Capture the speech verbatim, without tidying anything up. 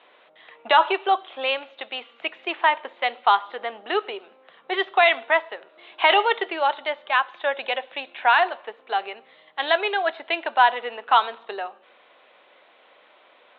DocuFlow claims to be sixty-five percent faster than Bluebeam, which is quite impressive. Head over to the Autodesk App Store to get a free trial of this plugin, and let me know what you think about it in the comments below.